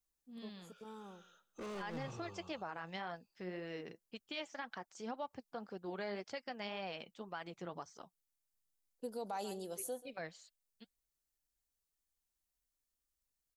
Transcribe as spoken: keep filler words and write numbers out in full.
음, 그렇구나. 나는 솔직히 말하면 그 비티에스랑 같이 협업했던 그 노래를 최근에 좀 많이 들어봤어. 그거 마이 유니버스? 유니버스.